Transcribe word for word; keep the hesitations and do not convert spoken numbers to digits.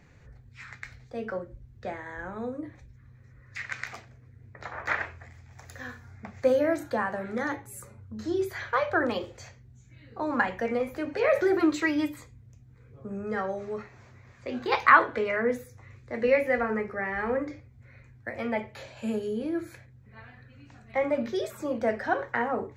They go down. Bears gather nuts. Geese hibernate. Oh my goodness, do bears live in trees? No. Say, get out, bears. The bears live on the ground or in the cave. And the geese need to come out.